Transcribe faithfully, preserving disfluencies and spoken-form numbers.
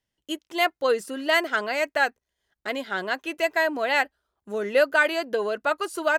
इतले पयसुल्ल्यान हांगां येतात आनी हांगां कितें काय म्हळ्यार व्हडल्यो गाडयो दवरपाकूच सुवात